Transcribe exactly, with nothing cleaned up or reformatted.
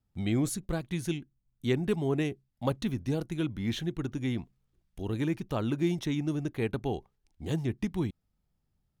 Music പ്രാക്ടീസിൽ എന്റെ മോനെ മറ്റ് വിദ്യാർത്ഥികൾ ഭീഷണിപ്പെടുത്തുകയും പുറകിലേക്ക് തള്ളുകയും ചെയ്യുന്നുവെന്ന് കേട്ടപ്പോ ഞാൻ ഞെട്ടിപ്പോയി.